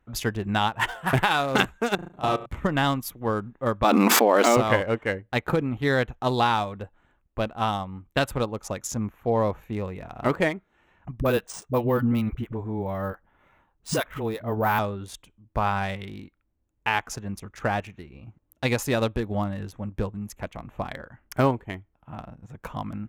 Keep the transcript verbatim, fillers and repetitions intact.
Webster did not have a pronounce word or button for, so okay, okay. I couldn't hear it aloud. But um, that's what it looks like, symphorophilia. Okay. But it's a word meaning people who are sexually aroused by accidents or tragedy. I guess the other big one is when buildings catch on fire. Oh, okay. Uh, it's a common